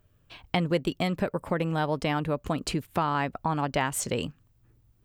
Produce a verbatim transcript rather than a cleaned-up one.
and with the input recording level down to a zero point two five on Audacity.